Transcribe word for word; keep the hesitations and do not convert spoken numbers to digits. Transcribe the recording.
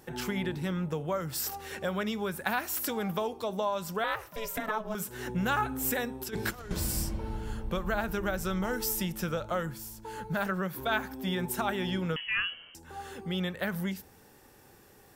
treated him the worst, and when he was asked to invoke Allah's wrath, he said, I was not sent to curse, but rather as a mercy to the earth. Matter of fact, the entire universe, meaning everything